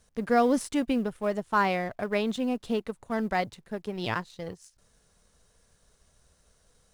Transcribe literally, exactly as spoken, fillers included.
The girl was stooping before the fire, arranging a cake of cornbread to cook in the ashes.